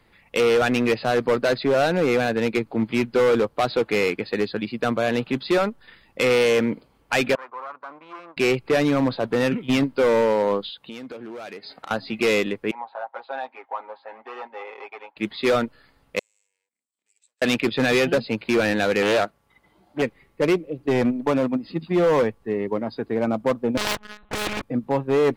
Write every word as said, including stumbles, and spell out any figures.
eh, van a ingresar al portal ciudadano y ahí van a tener que cumplir todos los pasos que, que se les solicitan para la inscripción. Eh, hay que recordar también que este año vamos a tener quinientos, quinientos lugares, así que les pedimos a las personas que cuando se enteren de, de que la inscripción eh, está la inscripción abierta, se inscriban en la brevedad. Bien, Karim, este, bueno, el municipio este, bueno, hace este gran aporte, ¿no?, en pos de